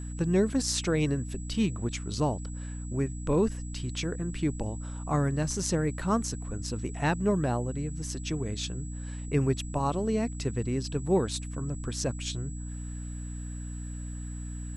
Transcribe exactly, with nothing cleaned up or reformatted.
The nervous strain and fatigue which result, with both teacher and pupil, are a necessary consequence of the abnormality of the situation in which bodily activity is divorced from the perception